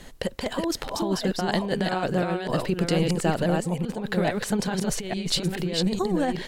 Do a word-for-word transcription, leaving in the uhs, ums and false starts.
pit, pit holes, potholes with that, and that there are there are a lot of people doing things out there, as all of them are correct. Sometimes I see a YouTube video and oh, they're,